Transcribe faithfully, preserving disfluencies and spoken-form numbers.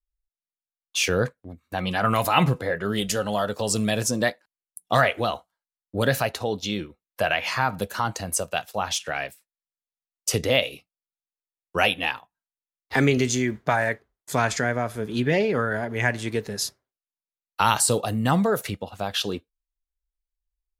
Sure. I mean, I don't know if I'm prepared to read journal articles in medicine. De- All right, well, what if I told you that I have the contents of that flash drive today, right now? I mean, did you buy a flash drive off of eBay, or I mean, how did you get this? Ah, so a number of people have actually